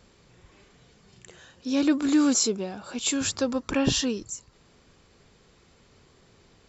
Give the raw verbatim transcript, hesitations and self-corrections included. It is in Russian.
я люблю тебя хочу чтобы прожить